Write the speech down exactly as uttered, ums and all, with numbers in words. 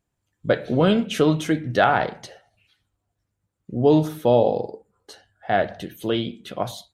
But when Chiltrick died, Wulfoald had to flee to Ostia.